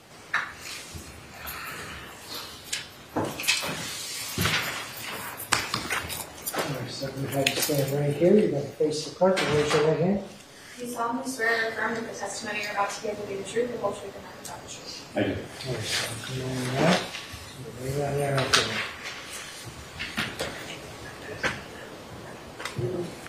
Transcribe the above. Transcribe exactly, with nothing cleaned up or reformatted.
So you have to stand right here. You're going to face the clerk and raise your right hand. Do you solemnly swear or affirm that the testimony you're about to give will be the truth, the whole truth, and nothing but the truth? I do. Right, so come on that. So lay down there right there.